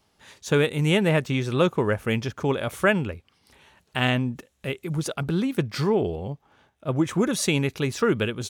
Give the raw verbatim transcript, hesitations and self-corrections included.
So in the end, they had to use a local referee and just call it a friendly. And it was, I believe, a draw, uh, which would have seen Italy through, but it was